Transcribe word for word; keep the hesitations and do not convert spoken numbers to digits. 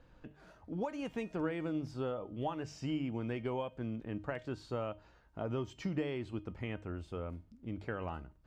What do you think the Ravens uh, want to see when they go up and, and practice uh, uh, those two days with the Panthers um, in Carolina?